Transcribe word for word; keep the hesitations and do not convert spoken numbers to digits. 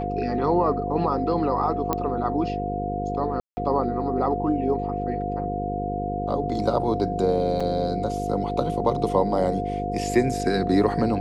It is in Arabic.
يعني هو هم عندهم لو قعدوا فتره ما يلعبوش مستواهم هيقل طبعا، لان هم بيلعبوا كل يوم حرفيا، فاهم؟ او بيلعبوا ضد ناس محترفة برضه، فهم يعني السنس بيروح منهم